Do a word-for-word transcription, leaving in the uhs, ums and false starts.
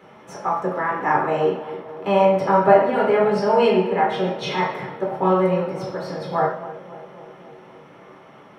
off the ground that way. And um, but you know, there was no way we could actually check the quality of this person's work.